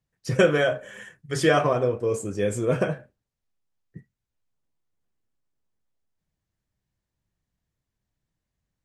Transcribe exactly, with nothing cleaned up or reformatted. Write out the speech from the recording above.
就没有不需要花那么多时间，是吧？